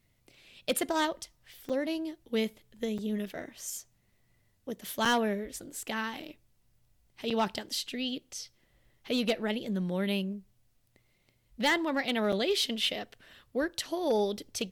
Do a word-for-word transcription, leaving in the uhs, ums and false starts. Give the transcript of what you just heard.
It's about flirting with the universe, with the flowers and the sky, how you walk down the street, how you get ready in the morning. Then when we're in a relationship, we're told to